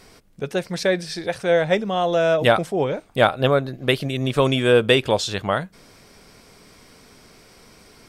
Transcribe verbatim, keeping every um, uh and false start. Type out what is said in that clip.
Dat heeft Mercedes echt weer helemaal uh, op ja. comfort, hè? Ja, nee, maar een beetje het niveau nieuwe B-klasse, zeg maar.